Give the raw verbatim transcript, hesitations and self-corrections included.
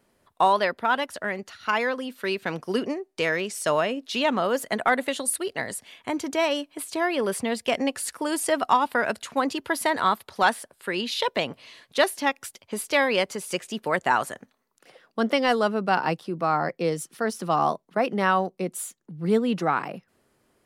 All their products are entirely free from gluten, dairy, soy, G M Os, and artificial sweeteners. And today, Hysteria listeners get an exclusive offer of twenty percent off plus free shipping. Just text Hysteria to sixty-four thousand. One thing I love about I Q Bar is, first of all, right now it's really dry.